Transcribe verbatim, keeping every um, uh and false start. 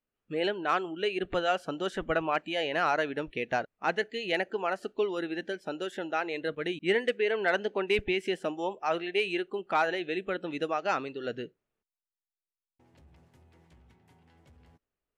மேலும் நான் உள்ளே இருப்பதால் சந்தோஷப்பட மாட்டியா என ஆரவிடம் கேட்டார். அதற்கு எனக்கு மனசுக்குள் ஒரு விதத்தில் சந்தோஷம்தான் என்றபடி இரண்டு பேரும் நடந்து கொண்டே பேசிய சம்பவம் அவர்களிடையே இருக்கும் காதலை வெளிப்படுத்தும் விதமாக அமைந்துள்ளது.